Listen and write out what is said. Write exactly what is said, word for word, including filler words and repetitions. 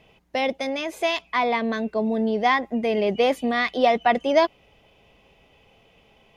Pertenece a la Mancomunidad de Ledesma y al partido